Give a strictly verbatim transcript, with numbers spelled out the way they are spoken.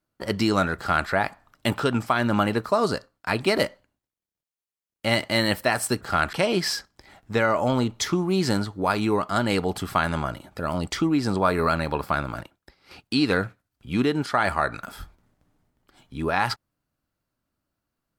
a deal under contract and couldn't find the money to close it. I get it. And, and if that's the con- case, there are only two reasons why you are unable to find the money. There are only two reasons why you're unable to find the money. Either you didn't try hard enough. You asked